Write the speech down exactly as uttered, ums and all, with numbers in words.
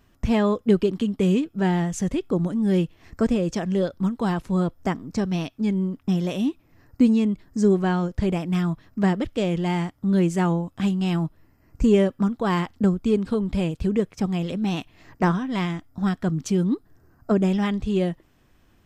Theo điều kiện kinh tế và sở thích của mỗi người, có thể chọn lựa món quà phù hợp tặng cho mẹ nhân ngày lễ. Tuy nhiên, dù vào thời đại nào và bất kể là người giàu hay nghèo, thì món quà đầu tiên không thể thiếu được trong ngày lễ mẹ, đó là hoa cẩm chướng. Ở Đài Loan thì